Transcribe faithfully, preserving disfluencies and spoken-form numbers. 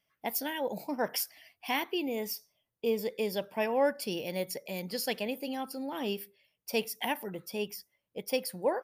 That's not how it works. Happiness is is a priority, and it's and just like anything else in life, takes effort, it takes it takes work